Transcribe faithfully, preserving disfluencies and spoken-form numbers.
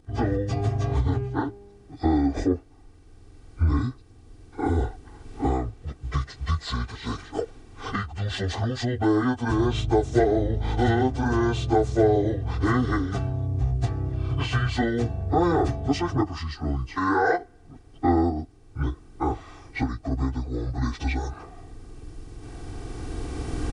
Soms groezel bij het restaval, het restaval, hey hey. Ziezo, ah ja, dat zegt mij precies wel iets. Ja? Uh, nee, uh, sorry, ik probeerde gewoon beleefd te zijn.